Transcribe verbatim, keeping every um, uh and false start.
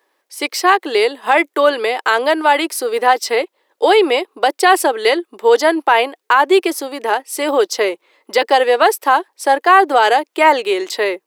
शिक्षाक लेल हर टोलमे आँगनवाड़ीक सुविधा छै, ओहिमे बच्चासब लेल भोजन पानि आदि के सुविधा सेहो छै जकर व्यवस्था सरकार द्वारा कयल गेल छै।